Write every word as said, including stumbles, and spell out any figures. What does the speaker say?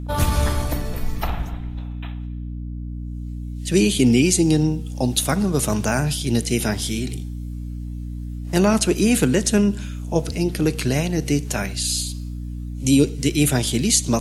Twee genezingen ontvangen we vandaag in het evangelie. En laten we even letten op enkele kleine details die de evangelist